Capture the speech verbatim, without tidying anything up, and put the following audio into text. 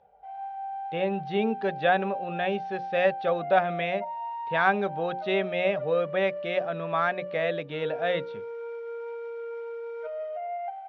तेन्जिंगक जन्म उन्नैस सए चौदहमे थ्याङ्गबोचेमे होबय के अनुमान कयल गेल अछि।